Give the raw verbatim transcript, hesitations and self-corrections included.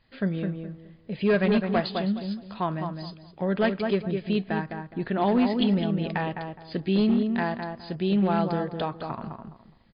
from you. If you have any questions, comments, or would like to give me feedback, you can always email me at sabine at sabine wilder dot com.